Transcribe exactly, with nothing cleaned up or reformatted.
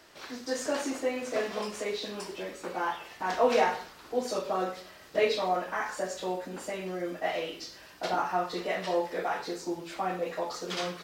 discuss these things, get in conversation with the drinks in the back. And oh yeah, also a plug, later on, Access talk in the same room at eight about how to get involved, go back to your school, try and make Oxford more